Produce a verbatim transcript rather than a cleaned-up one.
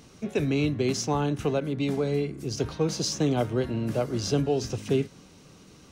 I think the main bass line for Let Me Be Away is the closest thing I've written that resembles the faith